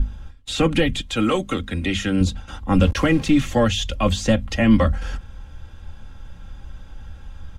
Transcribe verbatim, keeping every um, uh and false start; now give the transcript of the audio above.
subject to local conditions, on the twenty-first of September.